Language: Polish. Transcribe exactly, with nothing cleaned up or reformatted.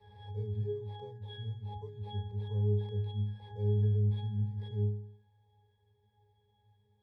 Wielu starć z policją. Wysłałeś taki jeden filmik.